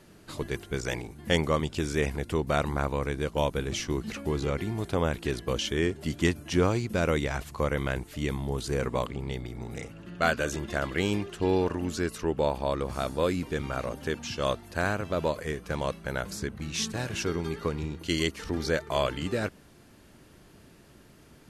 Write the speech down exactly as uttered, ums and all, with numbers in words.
خودت بزنی. هنگامی که ذهن تو بر موارد قابل شکرگزاری متمرکز باشه، دیگه جایی برای افکار منفی مضر باقی نمیمونه. بعد از این تمرین تو روزت رو با حال و هوایی به مراتب شادتر و با اعتماد به نفس بیشتر شروع میکنی که یک روز عالی در